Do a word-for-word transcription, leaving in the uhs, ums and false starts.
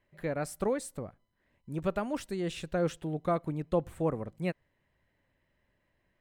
расстройство. Не потому, что я считаю, что Лукаку не топ-форвард. Нет.